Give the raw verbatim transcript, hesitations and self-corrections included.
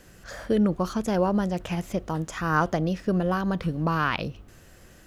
คือหนูก็เข้าใจว่ามันจะแคสเสร็จตอนเช้าแต่นี่คือมันลากมาถึงบ่าย